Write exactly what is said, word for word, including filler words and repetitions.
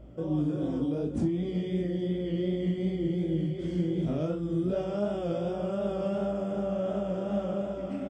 التي هلا